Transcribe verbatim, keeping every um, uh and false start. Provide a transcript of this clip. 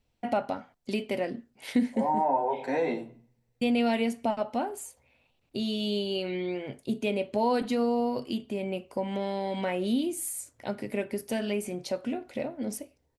papa, literal. Oh, ok. Tiene varias papas y, mm, y tiene pollo y tiene como maíz, aunque creo que ustedes le dicen choclo, creo, no sé.